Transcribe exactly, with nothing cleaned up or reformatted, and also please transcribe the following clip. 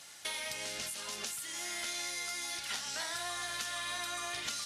从此他们